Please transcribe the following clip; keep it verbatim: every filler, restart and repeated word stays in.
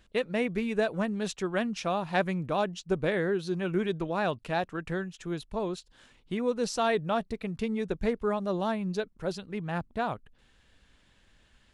It may be that when Mister Renshaw, having dodged the bears and eluded the wildcat, returns to his post, he will decide not to continue the paper on the lines at presently mapped out.